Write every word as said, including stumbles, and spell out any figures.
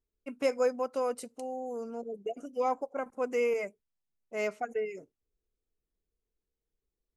E pegou e botou, tipo, no, dentro do álcool para poder é, fazer.